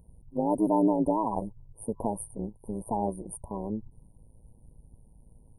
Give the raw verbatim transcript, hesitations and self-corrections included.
Why did I not die? She questioned for the thousandth time.